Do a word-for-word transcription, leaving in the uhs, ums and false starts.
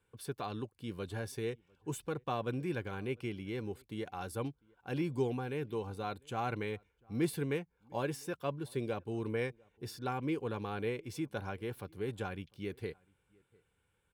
سے تعلق کی وجہ سے اس پر پابندی لگانے کے لیے مفتی اعظم علی گوما نے دو ہزار چار میں مصر میں اور اس سے قبل سنگاپور میں اسلامی علماء نے اسی طرح کے فتوے جاری کیے تھے۔